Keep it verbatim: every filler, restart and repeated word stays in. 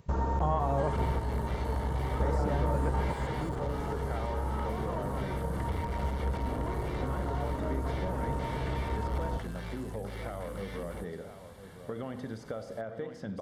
Oo. Yes, yan. Who holds power over our data? We're going to discuss ethics and